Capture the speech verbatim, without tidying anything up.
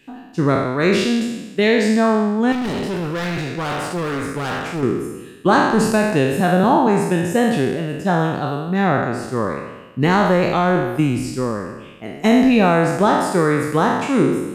to reparations, there's no limit to the range of Black stories, Black truths. Black perspectives haven't always been centered in the telling of America's story. Now they are the story. And N P R's Black Stories, Black Truth